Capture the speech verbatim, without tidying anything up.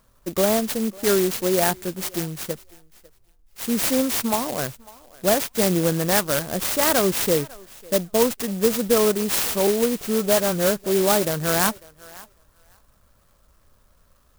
glancing curiously after the steamship. She seemed smaller, less genuine than ever, a shadow shape that boasted visibility solely through that unearthly light on her aft.